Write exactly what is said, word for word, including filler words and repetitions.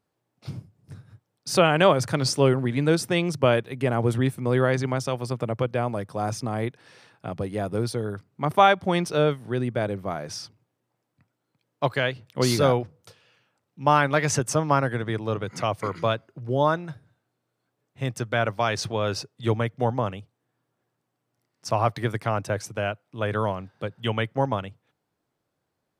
So I know I was kind of slow in reading those things, but again, I was refamiliarizing myself with something I put down like last night. Uh, but yeah, those are my five points of really bad advice. Okay. What do you so got? Mine, like I said, some of mine are going to be a little bit tougher, but one hint of bad advice was you'll make more money. So I'll have to give the context of that later on, but you'll make more money.